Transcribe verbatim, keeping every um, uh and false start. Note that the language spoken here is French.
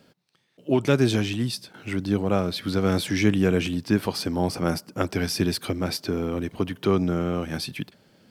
Au-delà des agilistes, je veux dire, voilà, si vous avez un sujet lié à l'agilité, forcément, ça va inst- intéresser les Scrum Masters, les Product Owners, et ainsi de suite.